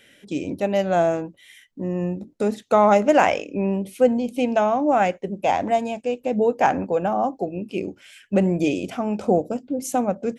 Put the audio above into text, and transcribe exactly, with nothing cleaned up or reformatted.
chuyện, cho nên là ừm, tôi coi. Với lại ừm, phim phim đó ngoài tình cảm ra nha, cái cái bối cảnh của nó cũng kiểu bình dị thân thuộc á, tôi sao mà tôi